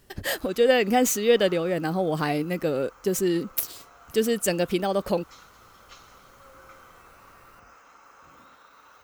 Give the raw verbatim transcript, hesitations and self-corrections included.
我觉得你看十月的留言，然后我还那个就是就是整个频道都空。